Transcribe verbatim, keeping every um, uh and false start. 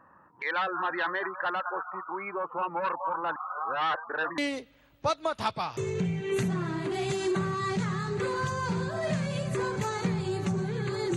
El alma de América la ha constituido su amor por la libertad. Padma Thapa.